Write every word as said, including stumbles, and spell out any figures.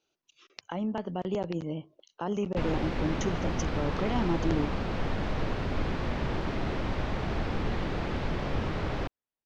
Hainbat baliabide aldi berean kontsultatzeko aukera ematen du.